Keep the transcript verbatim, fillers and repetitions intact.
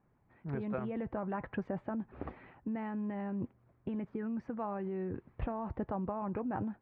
Det är ju en del av läkprocessen. Men eh, enligt Jung så var ju pratet om barndomen